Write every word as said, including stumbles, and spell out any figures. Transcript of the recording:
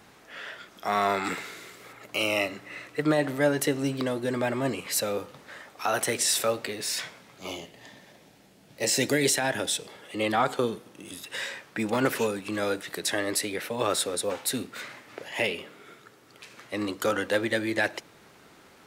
Um, and they've made a relatively, you know, good amount of money. So all it takes is focus, and it's a great side hustle. And then also, it'd be wonderful, you know, if you could turn into your full hustle as well too. But hey, and then go to w w w dot